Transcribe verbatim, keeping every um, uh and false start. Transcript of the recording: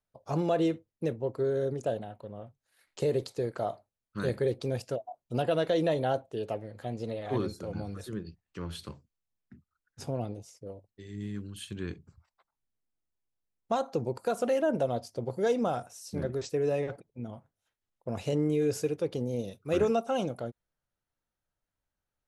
あんまりね、僕みたいな、この経歴というか、はい。略歴の人は、なかなかいないなっていう多分感じがあるとそうですよね。思うんです。初めて聞きました。そうなんですよ。ええ、面白い。まあ、あと僕がそれ選んだのは、ちょっと僕が今進はい。学してる大学の、この編入するときに、まあ、いはい。ろんな単位の関